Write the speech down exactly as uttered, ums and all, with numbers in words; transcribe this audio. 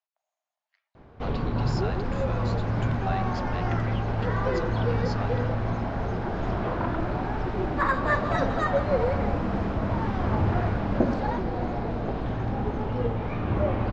But he decided first to buy his battery on the other side.